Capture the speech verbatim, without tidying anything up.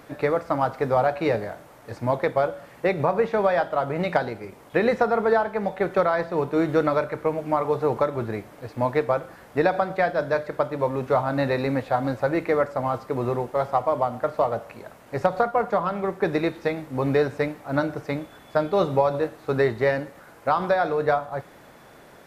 केवट समाज के द्वारा किया गया। इस मौके पर एक भव्य शोभा यात्रा भी निकाली गई। रैली सदर बाजार के मुख्य चौराहे से होती हुई जो नगर के प्रमुख मार्गों से होकर गुजरी। इस मौके पर जिला पंचायत अध्यक्ष पति बबलू चौहान ने रैली में शामिल सभी केवट समाज के बुजुर्गों का साफा बांधकर स्वागत किया। इस अवसर पर चौहान ग्रुप के दिलीप सिंह, बुंदेल सिंह, अनंत सिंह, संतोष बौद्ध, सुदेश जैन, रामदयाल ओझा,